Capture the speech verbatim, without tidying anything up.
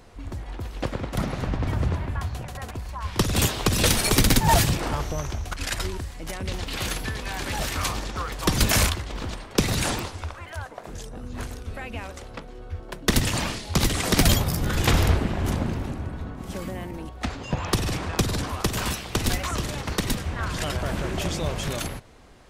Top one. I downed him. Frag out. Killed an enemy. Alright, alright, alright. She's low, she's low.